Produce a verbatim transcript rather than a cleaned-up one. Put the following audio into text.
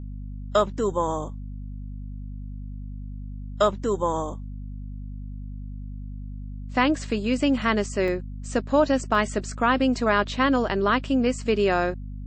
Obtuvo. Obtuvo. Thanks for using Hanasu. Support us by subscribing to our channel and liking this video.